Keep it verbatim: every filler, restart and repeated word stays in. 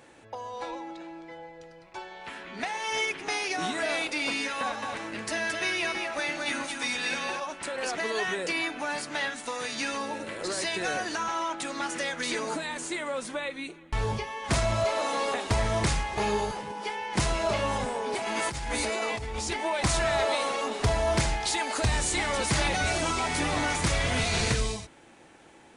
Make me your yeah. radio and turn me up when you feel low. Turn it this up a little bit. Was meant for you. Yeah, so right sing there. Along to my stereo. Two class heroes, baby. Yeah. Oh, oh, yeah. Yeah. It's your boy Travi. Gym class heroes, baby.